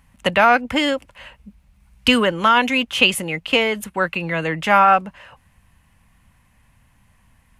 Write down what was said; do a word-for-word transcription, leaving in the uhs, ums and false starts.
the dog poop, doing laundry, chasing your kids, working your other job,